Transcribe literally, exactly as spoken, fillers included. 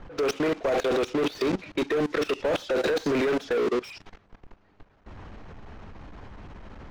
dos mil quatre a dos mil cinc i té un pressupost de tres milions d'euros.